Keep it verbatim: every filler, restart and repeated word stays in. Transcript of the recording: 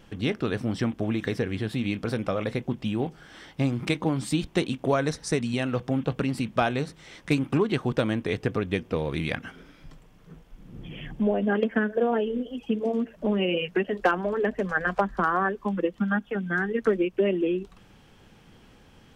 Proyecto de función pública y servicio civil presentado al Ejecutivo, ¿en qué consiste y cuáles serían los puntos principales que incluye justamente este proyecto, Viviana? Bueno, Alejandro, ahí hicimos, eh, presentamos la semana pasada al Congreso Nacional el proyecto de ley